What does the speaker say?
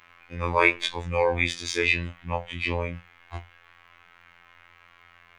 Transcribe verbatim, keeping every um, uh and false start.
in the light of Norway's decision not to join.